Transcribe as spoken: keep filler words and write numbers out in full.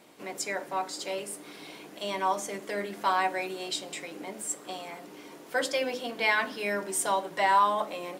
It's here at Fox Chase, and also thirty-five radiation treatments. And first day we came down here, we saw the bow, and